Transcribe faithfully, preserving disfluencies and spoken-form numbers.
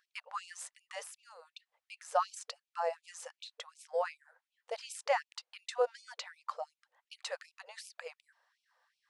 It was in this mood, exhausted by a visit to his lawyer, that he stepped into a military club and took up a newspaper.